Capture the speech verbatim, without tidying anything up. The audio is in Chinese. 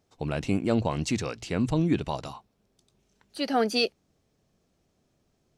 我们来听央广记者田方玉的报道。据统计，